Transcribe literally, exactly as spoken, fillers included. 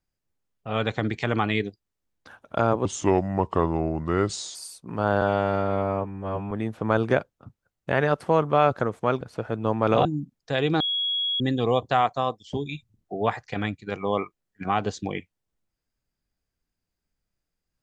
اه، ده كان بيتكلم عن ايه ده؟ آه بص، هم كانوا ناس ما معمولين في ملجأ. يعني أطفال بقى كانوا في ملجأ، صح إن هم اه، لقوا. تقريبا منه اللي هو بتاع طه دسوقي، وواحد كمان كده اللي هو اللي معاه ده اسمه ايه؟